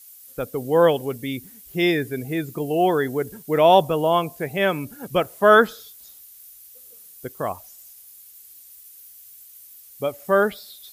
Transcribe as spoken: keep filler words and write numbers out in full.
that the world would be His and His glory would, would all belong to Him. But first, the cross. But first,